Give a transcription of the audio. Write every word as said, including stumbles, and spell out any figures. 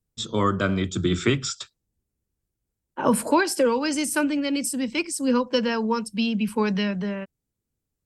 or that need to be fixed? Of course, there always is something that needs to be fixed. We hope that there won't be before the, the